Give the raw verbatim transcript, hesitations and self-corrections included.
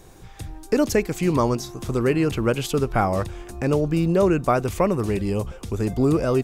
It'll take a few moments for the radio to register the power, and it will be noted by the front of the radio with a blue L E